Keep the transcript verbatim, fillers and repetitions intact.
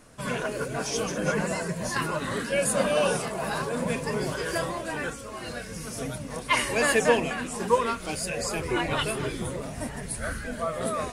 Ouais, c'est bon là. C'est bon là. Enfin, c'est un peu matin.